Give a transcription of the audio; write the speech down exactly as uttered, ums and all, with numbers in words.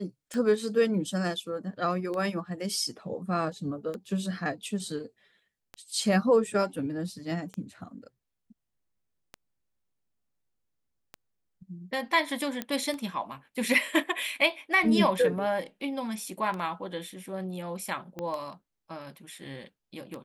特别是对女生来说，然后游完泳还得洗头发什么的，就是还确实前后需要准备的时间还挺长的。但但是就是对身体好嘛，就是哎，那你嗯，有什对对。么运动的习惯吗？或者是说你有想过，呃，就是有有